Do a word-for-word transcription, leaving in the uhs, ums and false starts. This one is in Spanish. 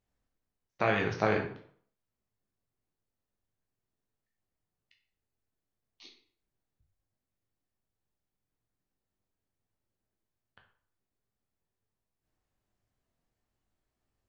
Está bien, está bien.